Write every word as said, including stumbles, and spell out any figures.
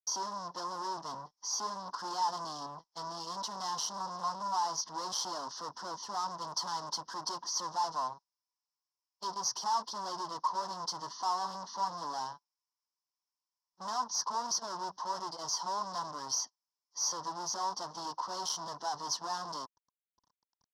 serum bilirubin, serum creatinine, and the international normalized ratio for prothrombin time to predict survival. It is calculated according to the following formula. Note scores are reported as whole numbers, so the result of the equation above is rounded.